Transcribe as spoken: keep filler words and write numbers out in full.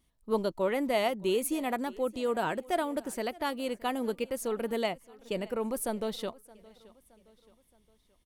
உங்க குழந்தை தேசிய நடனப் போட்டியோட அடுத்த ரவுண்டுக்கு செலக்ட் ஆகியிருக்கான்னு உங்ககிட்ட சொல்றதுல எனக்கு ரொம்ப சந்தோஷம்.